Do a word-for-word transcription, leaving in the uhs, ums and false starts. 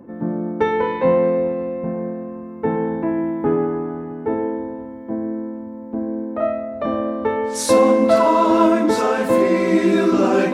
Sometimes I feel like